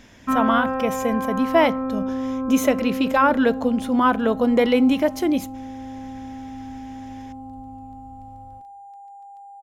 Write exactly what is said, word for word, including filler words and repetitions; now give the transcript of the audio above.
senza macchie e senza difetto, di sacrificarlo e consumarlo con delle indicazioni